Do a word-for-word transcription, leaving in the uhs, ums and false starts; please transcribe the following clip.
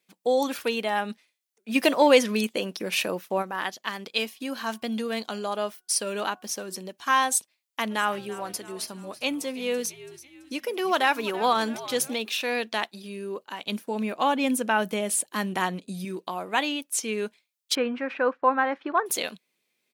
all the freedom. You can always rethink your show format. And if you have been doing a lot of solo episodes in the past and now you want to do some more interviews, you can do whatever you want. Just make sure that you uh, inform your audience about this, and then you are ready to change your show format if you want to.